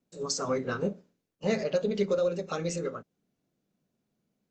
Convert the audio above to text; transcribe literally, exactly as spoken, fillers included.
সমস্যা হয় গ্রামে। হ্যাঁ, এটা তুমি ঠিক কথা বলেছো, ফার্মেসির ব্যাপার।